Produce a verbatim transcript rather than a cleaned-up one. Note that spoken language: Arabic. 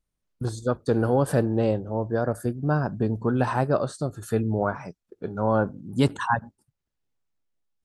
بالظبط، ان هو فنان، هو بيعرف يجمع بين كل حاجة اصلا في فيلم واحد، ان هو يضحك.